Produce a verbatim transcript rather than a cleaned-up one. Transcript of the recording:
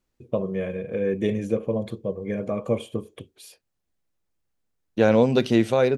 Tutmadım yani. E, denizde falan tutmadım. Genelde akarsuda tuttuk biz. Yani onun da keyfi ayrı